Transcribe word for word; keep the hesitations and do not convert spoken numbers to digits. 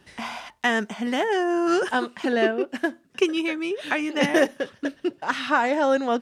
Um, hello. Um, hello. Can you hear me? Are you there? Hi, Helen. Welcome